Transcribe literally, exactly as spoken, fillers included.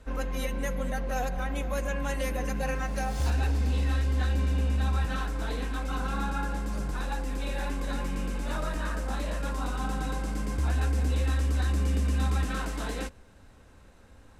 गणपती यज्ञ कुंडात कानी बदल मले गजकरणात